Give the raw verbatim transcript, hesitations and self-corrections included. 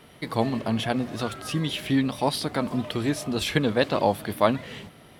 gekommen und anscheinend ist auch ziemlich vielen Rostockern und Touristen das schöne Wetter aufgefallen.